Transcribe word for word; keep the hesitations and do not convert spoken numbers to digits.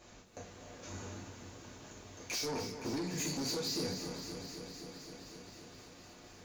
Черт, выключить не совсем.